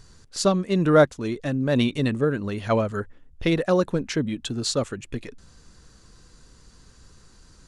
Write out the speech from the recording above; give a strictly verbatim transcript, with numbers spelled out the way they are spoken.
Some indirectly and many inadvertently, however, paid eloquent tribute to the suffrage picket.